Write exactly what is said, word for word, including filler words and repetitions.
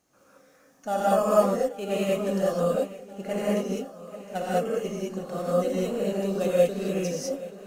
তারপর আমাদের এখানে করতে হবে, এখানে দিদি তারপর দিদি করতে হবে, এখানে গাইড চলে গেছে।